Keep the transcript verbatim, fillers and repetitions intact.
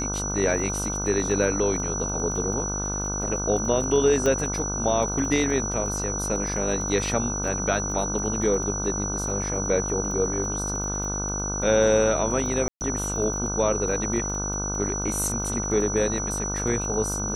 ikide yani eksi iki derecelerle oynuyordu hava durumu. Yani ondan dolayı zaten çok makul değil benim tavsiyem sana şu an. Yani yaşam yani ben Van'da bunu gördüm dediğimde sana şu an belki onu görmeyebilirsin. Ee, ama yine bence bir soğukluk vardır. Hani bir böyle esintilik böyle bir hani mesela köy havasında